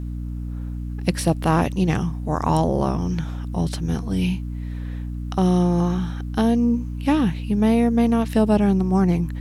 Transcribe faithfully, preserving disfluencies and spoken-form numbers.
Except that, you know, we're all alone, ultimately. Uh, and yeah, you may or may not feel better in the morning.